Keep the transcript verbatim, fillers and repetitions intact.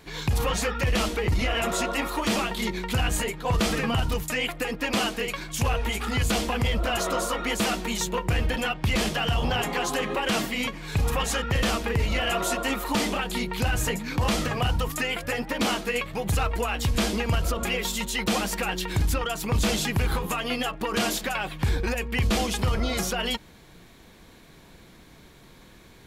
Tworzę terapy, jaram przy tym chuj wagi. Klasyk, od tematów tych ten tematyk. Człapik, nie zapamiętasz to sobie zapisz, bo będę napierdalał na każdej parafii. Tworzę terapy, jaram przy tym w chuj wagi. Klasyk, od tematów tych ten tematyk. Bóg zapłać, nie ma co pieścić i głaskać. Coraz mądrzejsi wychowani na porażkach. Lepiej późno niż zali